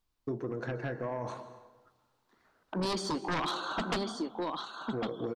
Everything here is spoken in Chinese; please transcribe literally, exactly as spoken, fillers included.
度不能开太高。你也洗过，你也洗过。我我